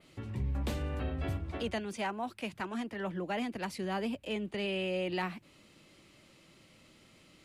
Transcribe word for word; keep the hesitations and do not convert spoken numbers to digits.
Y te anunciamos que estamos entre los lugares, entre las ciudades, entre las